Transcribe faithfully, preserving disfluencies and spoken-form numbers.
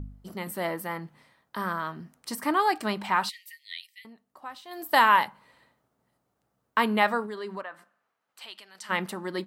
weaknesses and um, just kind of like my passions in life and questions that I never really would have taken the time to really